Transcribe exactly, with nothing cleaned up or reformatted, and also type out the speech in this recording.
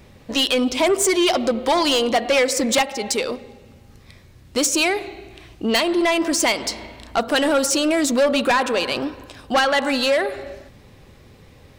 the intensity of the bullying that they are subjected to. This year, ninety-nine percent of Punahou seniors will be graduating, while every year,